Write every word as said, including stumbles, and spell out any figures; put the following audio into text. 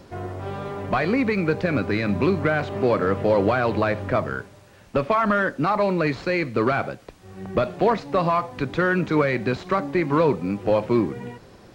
By leaving the timothy and bluegrass border for wildlife cover, the farmer not only saved the rabbit, but forced the hawk to turn to a destructive rodent for food.